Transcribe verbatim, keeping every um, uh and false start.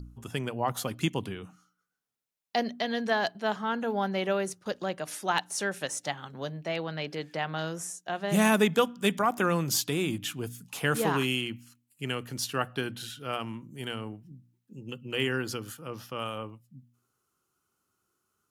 the thing that walks like people do. And and in the, the Honda one, they'd always put like a flat surface down, wouldn't they, when they did demos of it? Yeah, they built they brought their own stage with carefully, yeah. you know, constructed, um, you know, layers of of uh,